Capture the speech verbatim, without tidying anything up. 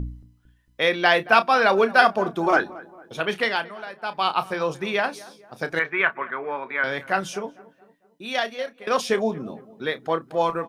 en la etapa de la Vuelta a Portugal. Sabéis que ganó la etapa hace dos días, hace tres días porque hubo día de descanso, y ayer quedó segundo. Le, por, por,